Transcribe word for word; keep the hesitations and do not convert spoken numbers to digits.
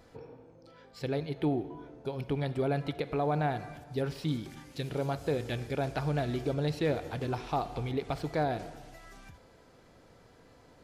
Selain itu, keuntungan jualan tiket perlawanan, jersey, cenderamata dan geran tahunan Liga Malaysia adalah hak pemilik pasukan.